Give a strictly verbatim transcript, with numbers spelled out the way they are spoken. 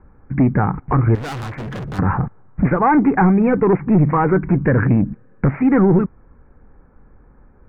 पीता और ग़िज़ा हासिल करता रहा। ज़बान की अहमियत और उसकी हिफाजत की तरगीब। तफ़सीर रूहुल